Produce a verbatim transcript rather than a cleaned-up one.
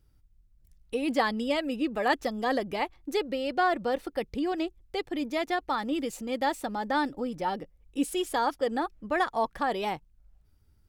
एह् जानियै मिगी बड़ा चंगा लग्गा ऐ जे बे ब्हार बर्फ कट्ठी होने ते फ्रिज्जै चा पानी रिसने दा समाधान होई जाग। इस्सी साफ करना बड़ा औखा रेहा ऐ।